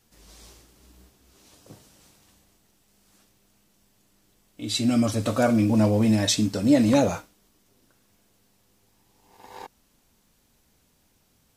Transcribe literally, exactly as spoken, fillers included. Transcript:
Y si no hemos de tocar ninguna bobina de sintonía ni nada.